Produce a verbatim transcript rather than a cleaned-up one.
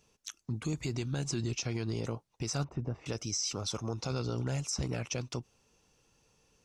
Due piedi e mezzo di acciaio nero, pesante ed affilatissima, sormontata da un'elsa in argento